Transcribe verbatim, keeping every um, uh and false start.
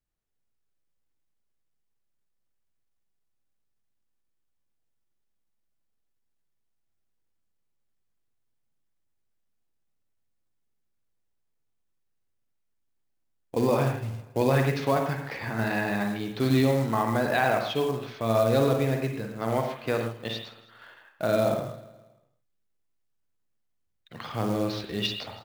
والله والله جيت في وقتك. انا يعني طول اليوم عمال قاعد على الشغل، فيلا بينا جدا، انا موافق، يلا قشطة. آه خلاص قشطة.